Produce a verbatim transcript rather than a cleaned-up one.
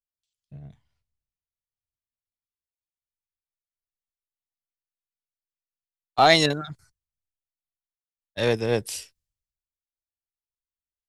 Yani. Aynen. Evet, evet.